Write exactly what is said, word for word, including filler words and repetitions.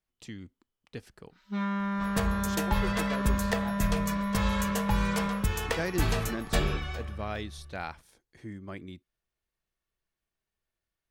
too difficult. So what was the guidance? The guidance is meant to advise staff who might need